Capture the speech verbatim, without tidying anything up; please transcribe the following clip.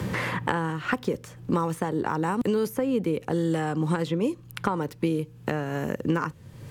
حكيت مع وسائل الإعلام إنه السيدة المهاجمة قامت بنعت